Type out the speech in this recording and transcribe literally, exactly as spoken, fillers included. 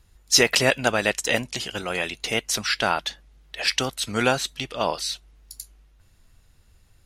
Sie erklärten dabei letztendlich ihre Loyalität zum Staat; der Sturz Müllers blieb aus.